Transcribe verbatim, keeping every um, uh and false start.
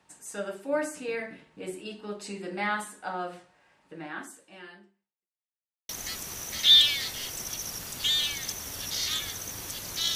So the force here is equal to the mass of the mass, and